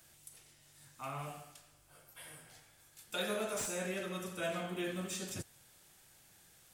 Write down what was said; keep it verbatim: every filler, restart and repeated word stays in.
A tady ta série, tohleto téma bude jednoduše přes